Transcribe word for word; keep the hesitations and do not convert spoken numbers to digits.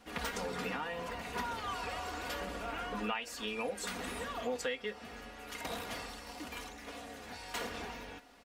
Goes behind. Nice Yingles. We'll take it.